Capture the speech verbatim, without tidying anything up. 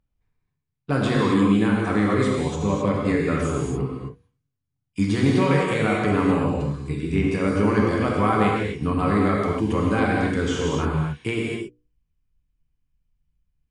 La Geronimina aveva risposto a partire dal forno. Il genitore era appena morto, evidente ragione per la quale non aveva potuto andare di persona, e